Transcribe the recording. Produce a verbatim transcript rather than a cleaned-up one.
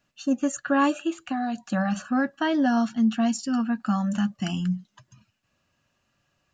He describes his character as hurt by love and tries to overcome that pain.